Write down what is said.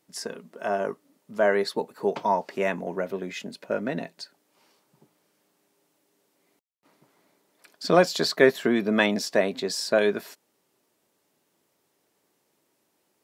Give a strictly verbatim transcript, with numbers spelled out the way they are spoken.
so, uh, various what we call R P M or revolutions per minute. So let's just go through the main stages. So the